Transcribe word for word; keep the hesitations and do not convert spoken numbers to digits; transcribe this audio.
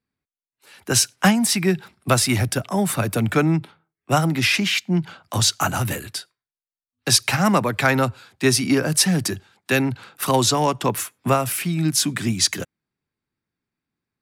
Das Einzige, was sie hätte aufheitern können, waren Geschichten aus aller Welt. Es kam aber keiner, der sie ihr erzählte, denn Frau Sauertopf war viel zu griesgrämig.